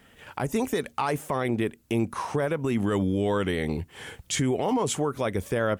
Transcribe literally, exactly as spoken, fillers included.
I think that I find it incredibly rewarding to almost work like a therapist